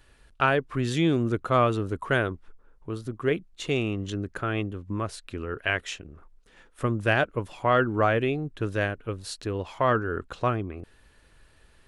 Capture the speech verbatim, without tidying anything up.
I presume the cause of the cramp was the great change in the kind of muscular action, from that of hard riding to that of still harder climbing.